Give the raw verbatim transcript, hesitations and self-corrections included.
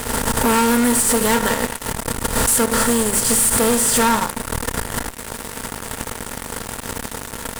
We're all in this together. So please, just stay strong.